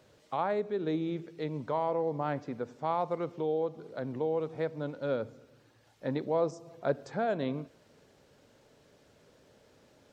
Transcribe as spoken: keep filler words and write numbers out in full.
I believe in God Almighty, the Father of Lord and Lord of heaven and earth. And it was a turning